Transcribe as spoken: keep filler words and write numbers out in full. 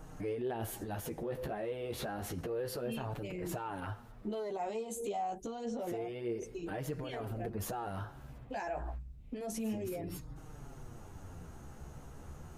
que él las, las secuestra a ellas y todo eso, sí, esa es bastante eh, pesada. Lo de la bestia, todo eso. Sí, la, sí ahí se pone sí, bastante claro. pesada. Claro, no, sí, muy sí, bien. Sí.